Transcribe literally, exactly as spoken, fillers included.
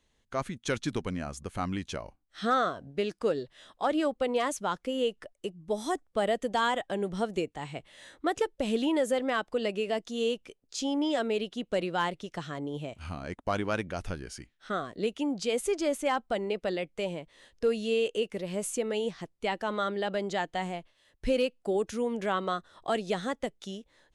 काफी चर्चित उपन्यास द फैमिली चाओ। हाँ बिल्कुल, और ये उपन्यास वाकई एक एक बहुत परतदार अनुभव देता है। मतलब पहली नजर में आपको लगेगा कि एक चीनी अमेरिकी परिवार की कहानी है। हाँ, एक पारिवारिक गाथा जैसी। हाँ, लेकिन जैसे जैसे आप पन्ने पलटते हैं तो ये एक रहस्यमयी हत्या का मामला बन जाता है, फिर एक कोर्ट रूम ड्रामा, और यहाँ तक कि